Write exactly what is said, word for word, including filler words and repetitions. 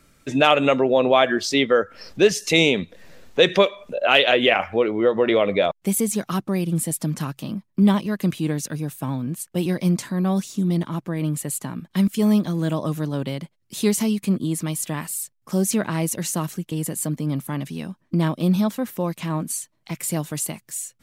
is not a number one wide receiver. This team, they put, I, I yeah, where, where do you want to go? This is your operating system talking, not your computers or your phones, but your internal human operating system. I'm feeling a little overloaded. Here's how you can ease my stress. Close your eyes or softly gaze at something in front of you. Now inhale for four counts, exhale for six.